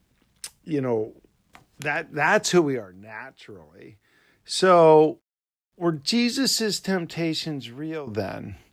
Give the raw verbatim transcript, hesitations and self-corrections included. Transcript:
you know, that that's who we are naturally. So were Jesus's temptations real then?